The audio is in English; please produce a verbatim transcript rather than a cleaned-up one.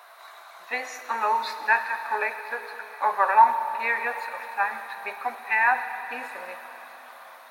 This allows data collected over long periods of time to be compared easily.